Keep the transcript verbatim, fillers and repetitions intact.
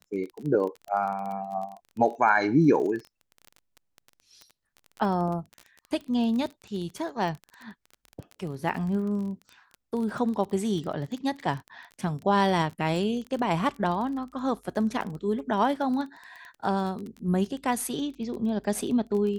thì cũng được. À, một vài ví dụ. Ờ, thích nghe nhất thì chắc là kiểu dạng như tôi không có cái gì gọi là thích nhất cả, chẳng qua là cái cái bài hát đó nó có hợp vào tâm trạng của tôi lúc đó hay không á. Ờ, mấy cái ca sĩ ví dụ như là ca sĩ mà tôi